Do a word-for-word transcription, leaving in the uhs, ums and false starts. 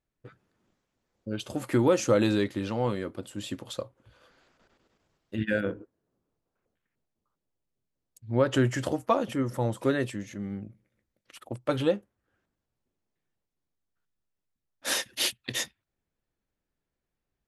Euh, Je trouve que ouais, je suis à l'aise avec les gens, il n'y a pas de souci pour ça. Et euh, ouais, tu, tu trouves pas? Tu, enfin, on se connaît, tu, tu, m- tu trouves pas que je l'ai?